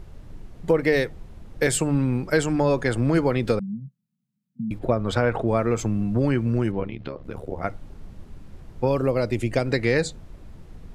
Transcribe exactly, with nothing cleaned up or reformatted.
Porque es un, es un modo que es muy bonito de, y cuando sabes jugarlo es un muy, muy bonito de jugar. Por lo gratificante que es